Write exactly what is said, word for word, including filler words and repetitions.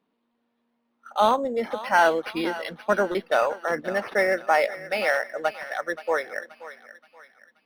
All municipalities in Puerto Rico are administered by a mayor elected every four years.